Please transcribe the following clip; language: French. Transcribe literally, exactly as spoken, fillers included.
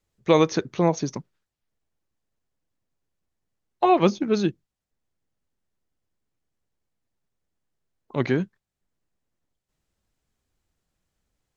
Plein d'arti- plein d'artistes. Hein. Oh, vas-y, vas-y. Ok.